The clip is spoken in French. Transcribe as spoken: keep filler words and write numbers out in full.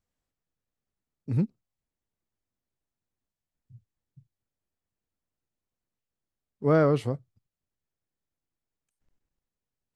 Mhm. Ouais, ouais, je vois.